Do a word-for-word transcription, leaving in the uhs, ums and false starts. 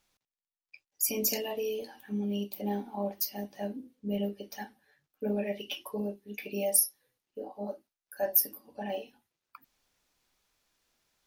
Zientzialariei jaramon egitera agortzea da beroketa globalarekiko epelkeriaz jokatzeko garaia.